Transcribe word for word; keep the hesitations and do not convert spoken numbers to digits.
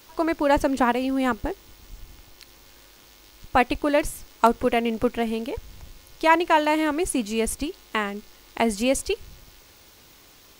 को मैं पूरा समझा रही हूँ। यहाँ पर पर्टिकुलर्स आउटपुट एंड इनपुट रहेंगे। क्या निकालना है हमें? सी G S T and S G S T.